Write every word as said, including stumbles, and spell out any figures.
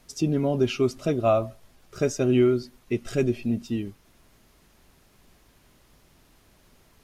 obstinément des choses très graves, très sérieuses et très définitives.